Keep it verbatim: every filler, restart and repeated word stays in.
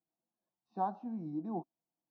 辖区以六